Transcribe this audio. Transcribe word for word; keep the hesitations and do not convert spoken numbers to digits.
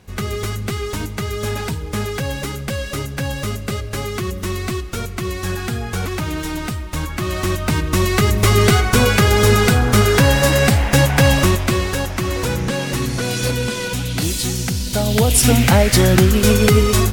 你知道我曾爱着你，